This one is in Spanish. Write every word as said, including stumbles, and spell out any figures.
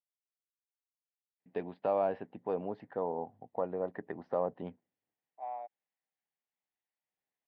¿Te gustaba ese tipo de música o, o cuál era el que te gustaba a ti?